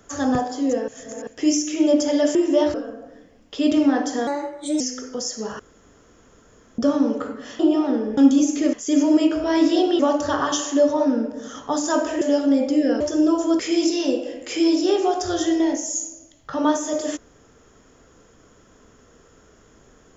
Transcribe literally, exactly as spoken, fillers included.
nature, puisqu'une était le plus vert que du matin jusqu'au soir. Donc, on dit que si vous me croyez, votre âge fleuronne, en sa fleur n'est dure, de nouveau cueillez, cueillez votre jeunesse, comme à cette